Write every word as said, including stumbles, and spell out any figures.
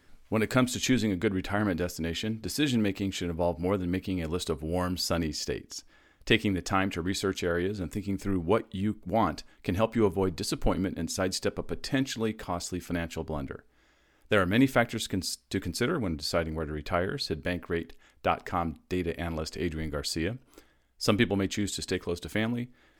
When it comes to choosing a good retirement destination, decision-making should involve more than making a list of warm, sunny states. Taking the time to research areas and thinking through what you want can help you avoid disappointment and sidestep a potentially costly financial blunder. There are many factors cons- to consider when deciding where to retire, said Bankrate dot com data analyst Adrian Garcia. Some people may choose to stay close to family.